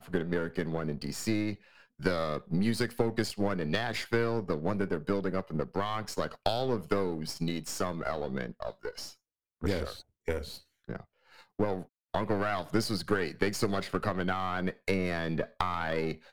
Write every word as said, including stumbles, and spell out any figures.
African-American one in D C, the music-focused one in Nashville, the one that they're building up in the Bronx, like all of those need some element of this. Yes, sure. yes. Yeah. Well, Uncle Ralph, this was great. Thanks so much for coming on. And I